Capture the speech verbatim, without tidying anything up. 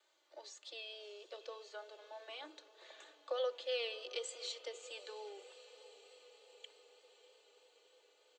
os que eu tô usando no momento. Coloquei esses de tecido